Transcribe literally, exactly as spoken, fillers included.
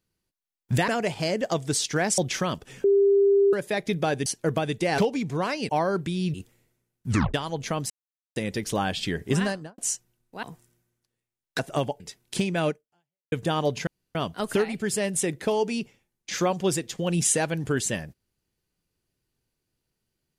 That out ahead of the stress of Trump affected by the or by the death Kobe Bryant R B Donald Trump's antics last year. Isn't wow. that nuts? Wow. Of came out of Donald Trump. Okay. thirty percent said Kobe. Trump was at twenty-seven percent.